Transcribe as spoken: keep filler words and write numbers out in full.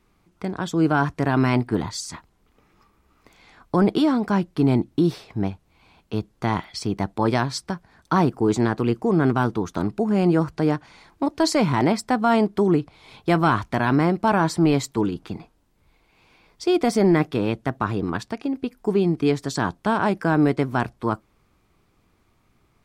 Sitten asui Vaahteramäen kylässä. On iankaikkinen ihme, että siitä pojasta aikuisena tuli kunnanvaltuuston puheenjohtaja, mutta se hänestä vain tuli ja Vaahteramäen paras mies tulikin. Siitä sen näkee, että pahimmastakin pikkuvintiöstä saattaa aikaa myöten varttua